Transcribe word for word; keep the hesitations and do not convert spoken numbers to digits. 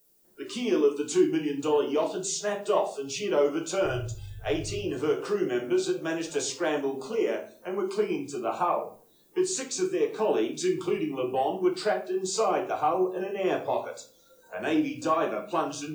The keel of the two million dollar yacht had snapped off and she had overturned. Eighteen of her crew members had managed to scramble clear and were clinging to the hull. But six of their colleagues, including Le Bon, were trapped inside the hull in an air pocket. A Navy diver plunged